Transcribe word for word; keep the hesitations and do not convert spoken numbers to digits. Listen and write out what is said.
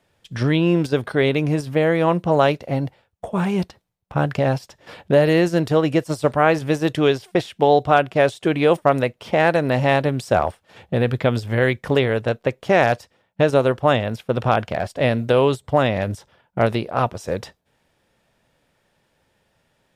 dreams of creating his very own polite and quiet podcast. That is, until he gets a surprise visit to his Fishbowl podcast studio from the Cat in the Hat himself, and it becomes very clear that the cat has other plans for the podcast, and those plans are the opposite